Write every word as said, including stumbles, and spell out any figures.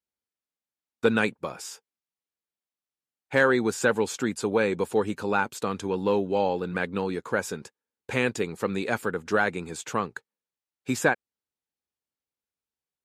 The night bus. Harry was several streets away before he collapsed onto a low wall in Magnolia Crescent, panting from the effort of dragging his trunk. He sat